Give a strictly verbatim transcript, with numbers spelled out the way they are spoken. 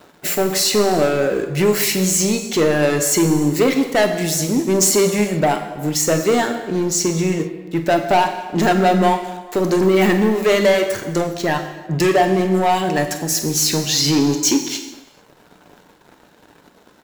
Fonction euh, biophysique, euh, c'est une véritable usine. Une cellule, bah, vous le savez, hein, une cellule du papa, de la maman, pour donner un nouvel être. Donc il y a de la mémoire, la transmission génétique.